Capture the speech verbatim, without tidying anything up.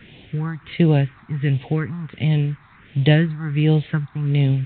work to us is important and does reveal something new.